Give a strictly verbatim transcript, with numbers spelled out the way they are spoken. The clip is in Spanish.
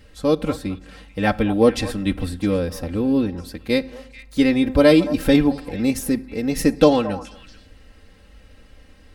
nosotros y el Apple Watch es un dispositivo de salud y no sé qué. Quieren ir por ahí y Facebook en ese, en ese tono.